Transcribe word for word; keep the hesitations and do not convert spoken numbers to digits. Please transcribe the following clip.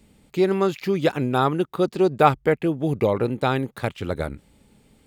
کینٛہَن منٛز چھُ یہِ انناونہٕ خٲطرٕ دہَ پٮ۪ٹھٕ وُہ ڈالرَن تام خرچہِ لگان۔